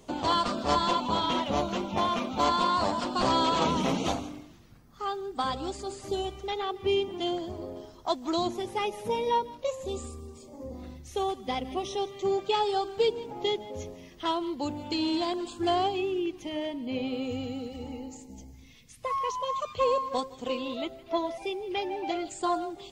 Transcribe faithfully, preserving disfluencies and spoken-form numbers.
Han var ju så söt men han bytte och blåser sig själv upp till sist. Så därför så tog jag och byttet han bort i en flöjtenist. Stackars man har pep och trillet på sin Mendelssohn.